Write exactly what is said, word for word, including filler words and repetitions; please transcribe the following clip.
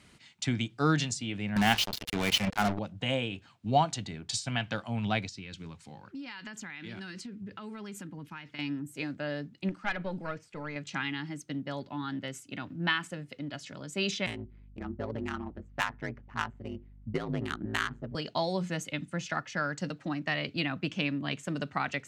to the urgency of the international situation and kind of what they want to do to cement their own legacy as we look forward. Yeah, that's right. I mean, yeah. no, to overly simplify things, you know, the incredible growth story of China has been built on this, you know, massive industrialization, you know, building out all this factory capacity, building out massively all of this infrastructure to the point that it, you know, became like some of the projects